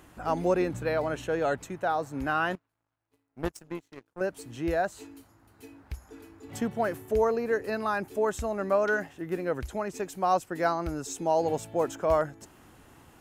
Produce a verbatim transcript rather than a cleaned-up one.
I'm Woody, and today I want to show you our two thousand nine Mitsubishi Eclipse G S. two point four liter inline four cylinder motor. You're getting over twenty-six miles per gallon in this small little sports car.